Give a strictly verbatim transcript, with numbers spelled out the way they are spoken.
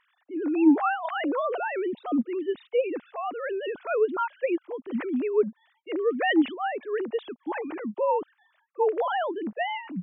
Meanwhile, I know that I am in something's estate of father, and that if I was not faithful to him, he would, in revenge, lie to in disappointment, or both, go wild and bad.